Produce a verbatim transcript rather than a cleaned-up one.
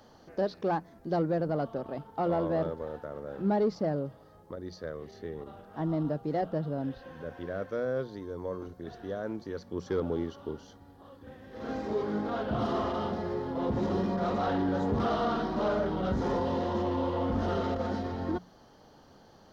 És clar, d'Albert de la Torre. Hola, Albert. Bona tarda. Maricel. Maricel, sí. Anem de pirates, doncs. De pirates i de moros cristians i expulsió de moriscos.